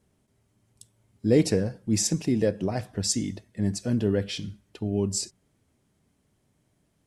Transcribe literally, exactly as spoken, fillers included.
Later, we simply let life proceed in its own direction towards